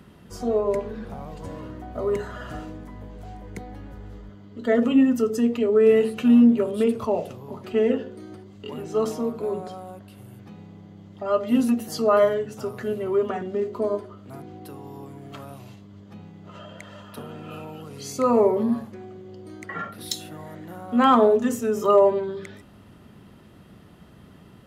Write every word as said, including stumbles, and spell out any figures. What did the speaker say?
So I will. You can even use it to take away, clean your makeup. Okay, it's also good. I've used it twice to clean away my makeup. So now this is um